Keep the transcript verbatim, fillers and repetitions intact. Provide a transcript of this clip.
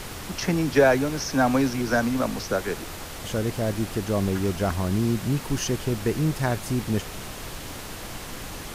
چنین جریان سینمای زیرزمینی و مستقلی. اشاره کردید که جامعه جهانی میکوشه که به این ترتیب نش...